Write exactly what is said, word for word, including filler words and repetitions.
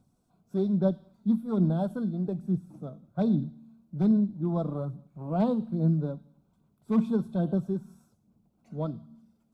saying that if your nasal index is uh, high, then your uh, rank in the social status is one.